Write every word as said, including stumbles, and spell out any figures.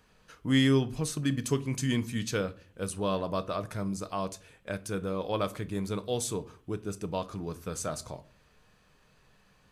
We will possibly be talking to you in future as well about the outcomes out at uh, the All Africa Games and also with this debacle with uh, SASCOM.